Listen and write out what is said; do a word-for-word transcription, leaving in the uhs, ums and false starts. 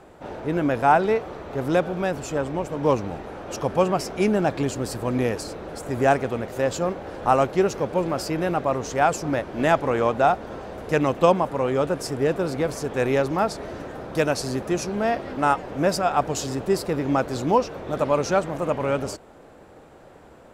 είναι μεγάλη και βλέπουμε ενθουσιασμό στον κόσμο. Σκοπός μας είναι να κλείσουμε συμφωνίες στη διάρκεια των εκθέσεων, αλλά ο κύριος σκοπός μας είναι να παρουσιάσουμε νέα προϊόντα, καινοτόμα προϊόντα, τις ιδιαίτερες γεύσεις της εταιρείας μας και να συζητήσουμε, να, μέσα από συζητήσεις και δειγματισμούς, να τα παρουσιάσουμε αυτά τα προϊόντα.